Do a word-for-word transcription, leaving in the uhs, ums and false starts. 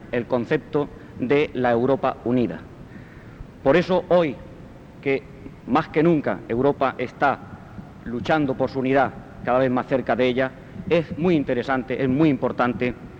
el concepto de la Europa unida. Por eso hoy, que más que nunca Europa está luchando por su unidad cada vez más cerca de ella, es muy interesante, es muy importante